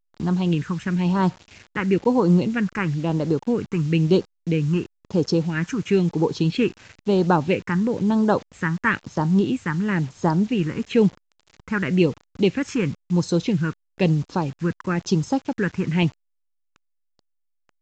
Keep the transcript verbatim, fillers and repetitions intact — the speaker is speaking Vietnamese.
năm hai nghìn không trăm hai mươi hai, đại biểu Quốc hội Nguyễn Văn Cảnh, đoàn đại biểu Quốc hội tỉnh Bình Định đề nghị thể chế hóa chủ trương của Bộ Chính trị về bảo vệ cán bộ năng động, sáng tạo, dám nghĩ, dám làm, dám vì lợi ích chung. Theo đại biểu, để phát triển, một số trường hợp cần phải vượt qua chính sách pháp luật hiện hành.